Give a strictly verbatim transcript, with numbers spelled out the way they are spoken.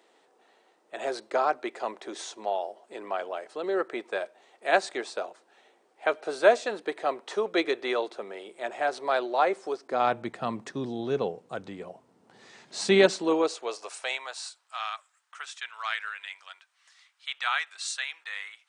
And has God become too small in my life? Let me repeat that. Ask yourself, have possessions become too big a deal to me, and has my life with God become too little a deal? C S Lewis was the famous uh, Christian writer in England. He died the same day